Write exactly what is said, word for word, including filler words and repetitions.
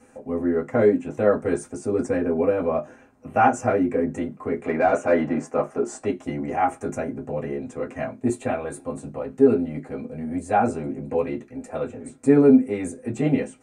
whether you're a coach, a therapist, facilitator, whatever, that's how you go deep quickly. That's how you do stuff that's sticky. We have to take the body into account. This channel is sponsored by Dylan Newcomb and Uzazu Embodied Intelligence. Dylan is a genius.